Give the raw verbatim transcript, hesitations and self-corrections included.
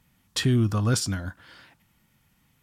to the listener.